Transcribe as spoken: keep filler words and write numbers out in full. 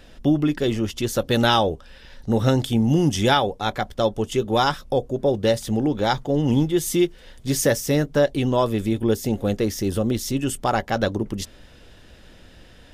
Pública e Justiça Penal. No ranking mundial, a capital potiguar ocupa o décimo lugar com um índice de sessenta e nove vírgula cinquenta e seis homicídios para cada grupo de